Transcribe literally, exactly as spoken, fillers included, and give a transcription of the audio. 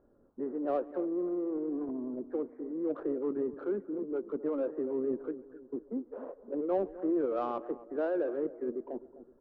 les générations continuent, on fait évoluer les trucs. Nous, de notre côté, on a fait évoluer les trucs aussi. Maintenant, c'est un festival avec des concerts.